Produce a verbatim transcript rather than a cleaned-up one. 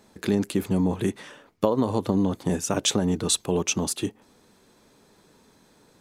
klientky v ňom mohli plnohodnotne začleniť do spoločnosti.